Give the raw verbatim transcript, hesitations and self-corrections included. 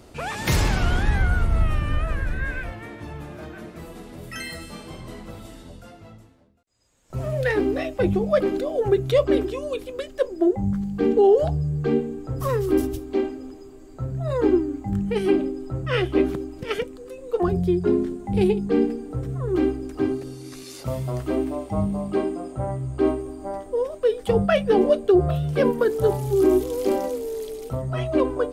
Này mà chú anh chú mình chết mình chú chỉ biết tầm bố bố không anh chị ủa bị chú bay đâu có tụi mình em mình đâu bay đâu mình